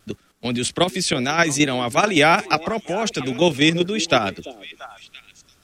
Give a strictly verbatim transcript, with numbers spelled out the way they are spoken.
onde os profissionais irão avaliar a proposta do governo do estado.